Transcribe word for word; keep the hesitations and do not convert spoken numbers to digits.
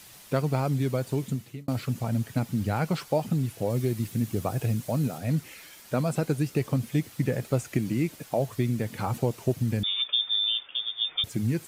Darüber haben wir bei Zurück zum Thema schon vor einem knappen Jahr gesprochen. Die Folge, die findet ihr weiterhin online. Damals hatte sich der Konflikt wieder etwas gelegt, auch wegen der K F O R-Truppen, denn stationiert